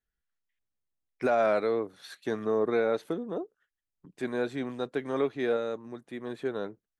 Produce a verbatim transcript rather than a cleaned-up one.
Claro, es que no redas, pero no. Tiene así una tecnología multidimensional.